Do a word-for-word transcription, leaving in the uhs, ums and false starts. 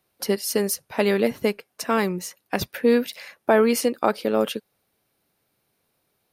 since Paleolithic times, as proved by recent archaeological